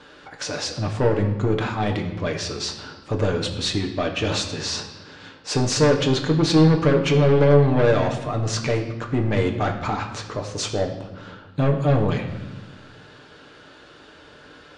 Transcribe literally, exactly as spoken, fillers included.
access and affording good hiding places for those pursued by justice, since searchers could be seen approaching a long way off and escape could be made by paths across the swamp, known only